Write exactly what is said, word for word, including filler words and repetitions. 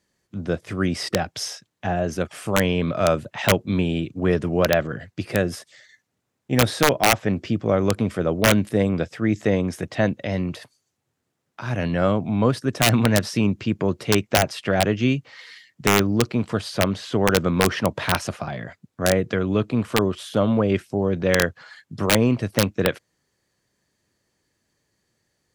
the three steps as a frame of help me with whatever, because, you know, so often people are looking for the one thing, the three things, the ten, and I don't know, most of the time when I've seen people take that strategy, they're looking for some sort of emotional pacifier, right? They're looking for some way for their brain to think that it